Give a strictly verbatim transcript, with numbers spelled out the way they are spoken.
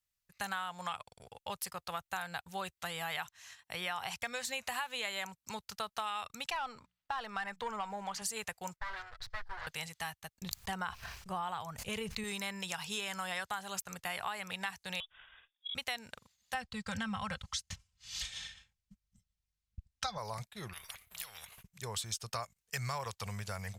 tänä aamuna otsikot ovat täynnä voittajia ja, ja ehkä myös niitä häviäjiä, mutta, mutta tota, mikä on päällimmäinen tunnelma muun muassa siitä, kun paljon spekuloitiin sitä, että nyt tämä gaala on erityinen ja hieno ja jotain sellaista, mitä ei aiemmin nähty, niin miten täyttyykö nämä odotukset? Tavallaan kyllä. Joo, Joo siis tota, en mä odottanut mitään niin